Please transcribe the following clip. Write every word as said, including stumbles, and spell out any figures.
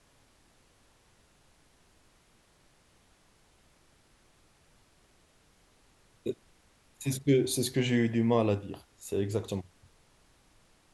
C'est ce que, c'est ce que j'ai eu du mal à dire. C'est exactement.